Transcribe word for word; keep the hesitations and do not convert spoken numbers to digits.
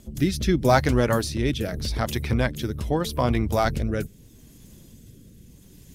These two black and red R C A jacks have to connect to the corresponding black and red